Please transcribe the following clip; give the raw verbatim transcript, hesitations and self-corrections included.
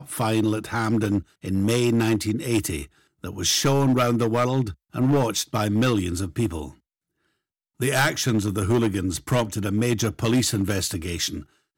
final at Hampden in May nineteen eighty that was shown round the world and watched by millions of people. The actions of the hooligans prompted a major police investigation,